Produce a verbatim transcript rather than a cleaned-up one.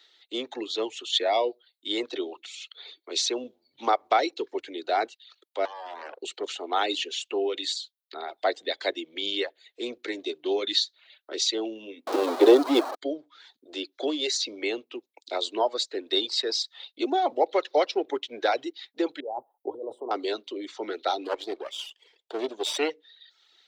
inclusão social e entre outros. Vai ser um, uma baita oportunidade para os profissionais, gestores, na parte de academia, empreendedores. Vai ser um, um grande pool de conhecimento das novas tendências e uma boa, ótima oportunidade de ampliar o relacionamento e fomentar novos negócios. Convido você